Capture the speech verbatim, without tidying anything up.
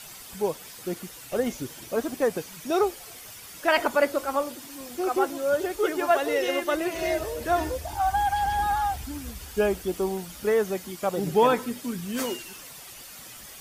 Boa, tô aqui. Olha isso, olha essa picareta. Não, não. Caraca, apareceu o cavalo do cavalo hoje. Eu vou falecer, eu vou falecer. Não, não, não. Aqui, eu tô preso aqui, calma aí. O bom é que explodiu.